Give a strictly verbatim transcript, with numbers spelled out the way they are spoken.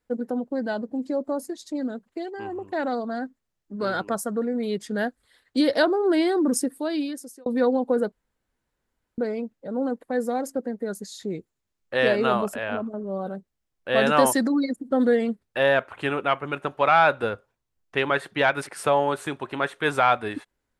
sempre tomo cuidado com o que eu tô assistindo, né? Porque, né, eu não Uhum, quero, né, ba- uhum. passar do limite, né? E eu não lembro se foi isso, se eu vi alguma coisa bem. Eu não lembro, porque faz horas que eu tentei assistir. E É, aí não, você é. falando agora. É, Pode ter não. sido isso também. É, porque no- na primeira temporada tem umas piadas que são, assim, um pouquinho mais pesadas.